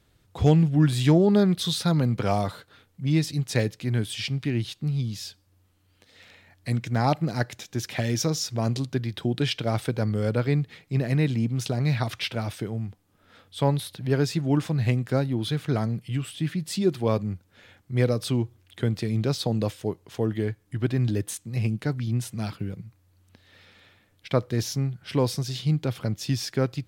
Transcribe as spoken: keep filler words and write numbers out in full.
Konvulsionen zusammenbrach, wie es in zeitgenössischen Berichten hieß. Ein Gnadenakt des Kaisers wandelte die Todesstrafe der Mörderin in eine lebenslange Haftstrafe um. Sonst wäre sie wohl von Henker Josef Lang justifiziert worden. Mehr dazu könnt ihr in der Sonderfolge über den letzten Henker Wiens nachhören. Stattdessen schlossen sich hinter Franziska die